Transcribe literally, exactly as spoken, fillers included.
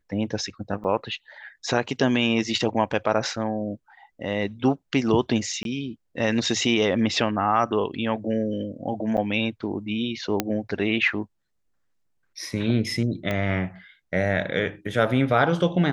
setenta, cinquenta voltas. Será que também existe alguma preparação é, do piloto em si? É, não sei se é mencionado em algum, algum momento disso, algum trecho. Sim, sim. É, é, eu já vi em vários documentários